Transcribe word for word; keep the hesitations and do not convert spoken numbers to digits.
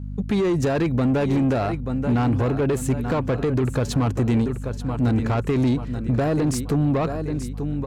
U P I ಜಾರಿಗೆ ಬಂದಾಗ್ಲಿಂದ ನಾನು ಹೊರಗಡೆ ಸಿಕ್ಕಾಪಟ್ಟೆ ದುಡ್ಡು ಖರ್ಚು ಮಾಡ್ತಿದ್ದೀನಿ. ನನ್ನ ಖಾತೆಯಲ್ಲಿ ಬ್ಯಾಲೆನ್ಸ್ ತುಂಬಾ ತುಂಬಾ